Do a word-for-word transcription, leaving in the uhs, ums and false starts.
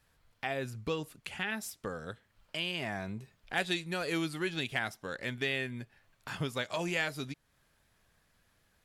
as both Casper and... Actually, no, it was originally Casper. And then I was like, oh, yeah, so the